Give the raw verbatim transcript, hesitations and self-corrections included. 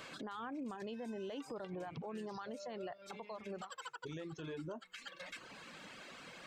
நான் மனிதன் இல்லை, குரங்குதான். ஓ, நீங்க மனுஷன் இல்ல, அப்ப குரங்குதான் இல்லைன்னு சொல்லியிருந்தா